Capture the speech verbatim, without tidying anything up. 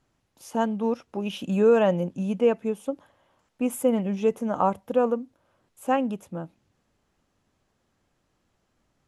Sen dur, bu işi iyi öğrendin, iyi de yapıyorsun. Biz senin ücretini arttıralım. Sen gitme.